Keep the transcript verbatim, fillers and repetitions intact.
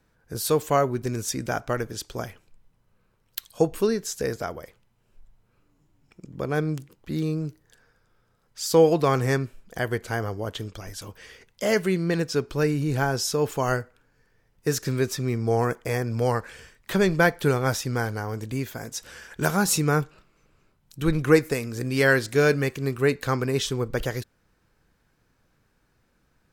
And so far, we didn't see that part of his play. Hopefully, it stays that way. But I'm being sold on him every time I watch him play. So every minute of play he has so far is convincing me more and more. Coming back to Laurent Ciman now in the defense. Laurent Ciman doing great things. In the air is good, making a great combination with Bakary.